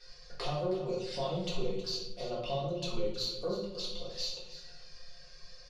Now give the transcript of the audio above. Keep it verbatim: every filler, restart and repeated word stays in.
covered with fine twigs, and upon the twigs earth was placed.